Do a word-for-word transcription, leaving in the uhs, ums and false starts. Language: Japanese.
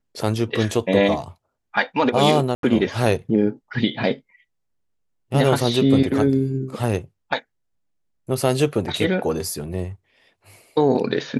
さんじゅっぷんちょっですね。とか。はい。もうでもゆっああ、なるほど。くりですね。はい。いゆっくり。はい。や、で、でもさんじゅっぷんっぷんってか、走る。はい。ではい。もさんじゅっぷんって走る。結構ですよね。そうです